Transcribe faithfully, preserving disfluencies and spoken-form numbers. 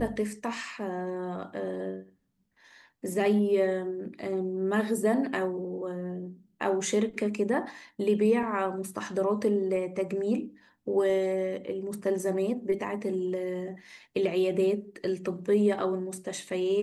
تفتح آه، آه، زي آم، آم، مخزن أو آه، أو شركة كده لبيع مستحضرات التجميل والمستلزمات بتاعة ال- العيادات الطبية أو المستشفيات.